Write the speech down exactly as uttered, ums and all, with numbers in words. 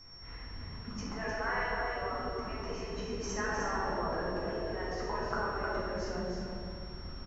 Ветеринарная нива две тысячи десятого года. Интернет. Сколько вам придется?